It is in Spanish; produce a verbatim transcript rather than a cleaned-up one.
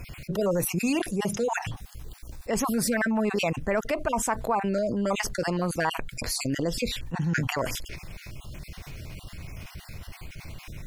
puedo decidir y esto, bueno, eso funciona muy bien. Pero ¿qué pasa cuando no les podemos dar opción de elegir? Uh-huh.